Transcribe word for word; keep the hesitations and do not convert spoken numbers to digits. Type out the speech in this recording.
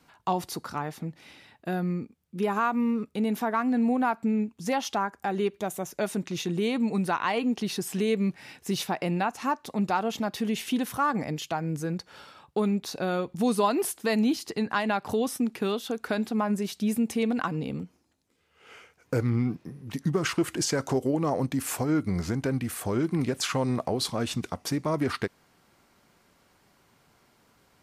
aufzugreifen. Ähm, wir haben in den vergangenen Monaten sehr stark erlebt, dass das öffentliche Leben, unser eigentliches Leben, sich verändert hat und dadurch natürlich viele Fragen entstanden sind. Und äh, wo sonst, wenn nicht in einer großen Kirche, könnte man sich diesen Themen annehmen? Ähm, die Überschrift ist ja Corona und die Folgen. Sind denn die Folgen jetzt schon ausreichend absehbar? Wir stecken